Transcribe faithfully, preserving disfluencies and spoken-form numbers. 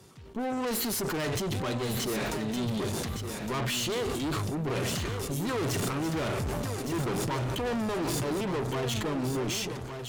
Полностью сократить поднятие денег, вообще их убрать, сделать ангар либо по тоннам, либо по очкам мощи.